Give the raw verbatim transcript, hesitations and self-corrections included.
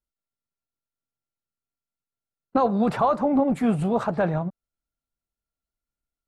那五条通通具足还得了吗？